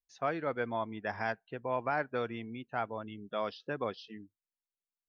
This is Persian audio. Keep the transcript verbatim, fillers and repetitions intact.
چیزهایی را به ما می‌دهد که باور داریم می‌توانیم داشته باشیم.